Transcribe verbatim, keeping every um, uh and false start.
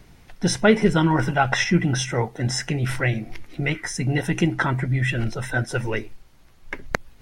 Despite his unorthodox shooting stroke and skinny frame, he makes significant contributions offensively.